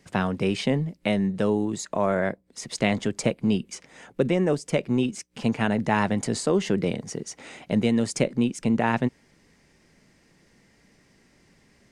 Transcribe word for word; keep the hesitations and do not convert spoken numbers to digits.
foundation, and those are substantial techniques. But then those techniques can kind of dive into social dances, and then those techniques can dive into